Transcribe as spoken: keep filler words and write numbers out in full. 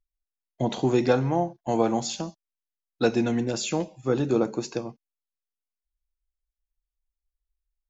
On trouve également, en valencien, la dénomination vallée de la Costera.